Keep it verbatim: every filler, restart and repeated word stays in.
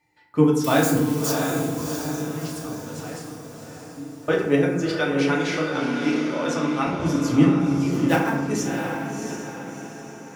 Kurve zwei ist 'n Heute werden sich dann wahrscheinlich schon am linken äußeren Rand positionieren. Da ist